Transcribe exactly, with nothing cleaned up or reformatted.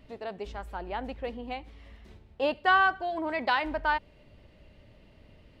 दूसरी तरफ दिशा सालियान दिख रही हैं। एकता को उन्होंने डायन बताया।